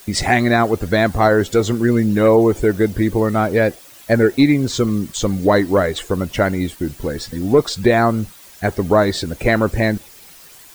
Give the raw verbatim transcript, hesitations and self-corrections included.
He's hanging out with the vampires, doesn't really know if they're good people or not yet. And they're eating some, some white rice from a Chinese food place. And he looks down at the rice, and the camera pans